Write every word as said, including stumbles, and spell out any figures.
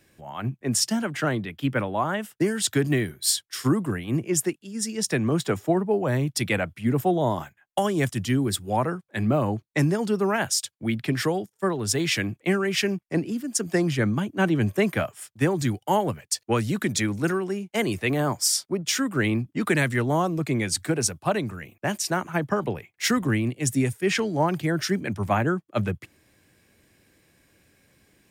on, instead of trying to keep it alive, there's good news. TruGreen is the easiest and most affordable way to get a beautiful lawn. All you have to do is water and mow, and they'll do the rest. Weed control, fertilization, aeration, and even some things you might not even think of. They'll do all of it, while you can do literally anything else. With TruGreen, you can have your lawn looking as good as a putting green. That's not hyperbole. TruGreen is the official lawn care treatment provider of the